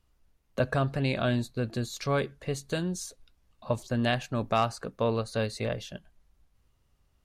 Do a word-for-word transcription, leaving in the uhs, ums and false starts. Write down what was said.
The company owns the Detroit Pistons of the National Basketball Association.